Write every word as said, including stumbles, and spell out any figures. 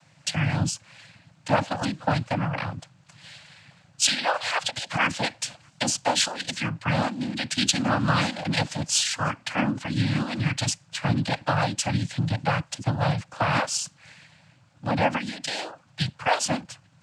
channels, definitely point them around. So you don't have to be perfect, especially if you're brand new to teaching online and if it's short term for you and you're just trying to get by till you can get back to the live class. Whatever you do, be present.